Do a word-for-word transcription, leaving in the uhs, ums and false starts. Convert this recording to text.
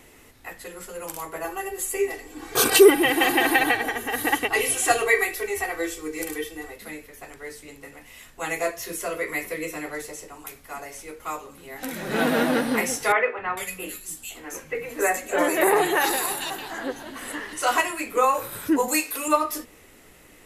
Actually, with a little more, but I'm not going to say that anymore. I used to celebrate my twentieth anniversary with Univision, then my twenty-fifth anniversary, and then my, when I got to celebrate my thirtieth anniversary, I said, oh my God, I see a problem here. I started when I was eight, and I'm sticking to that story. So how do we grow? Well, we grew out to